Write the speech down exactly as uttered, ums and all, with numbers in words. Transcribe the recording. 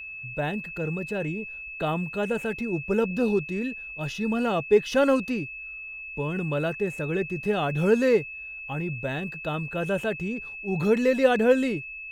Bank कर्मचारी कामकाजासाठी उपलब्ध होतील अशी मला अपेक्षा नव्हती, पण मला ते सगळे तिथे आढळले आणि बँक कामकाजासाठी उघडलेली आढळली.